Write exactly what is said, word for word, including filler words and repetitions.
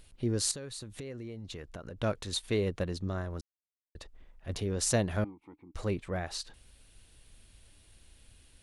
He was so severely injured that the doctors feared that his mind was dead, and he was sent home for complete rest.